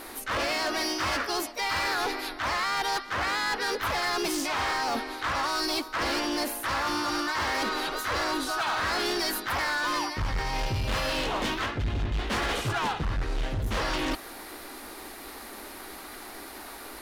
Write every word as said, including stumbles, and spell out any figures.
Seven nickels down, got a problem, tell me now. Only thing that's on my mind is who's on this town tonight.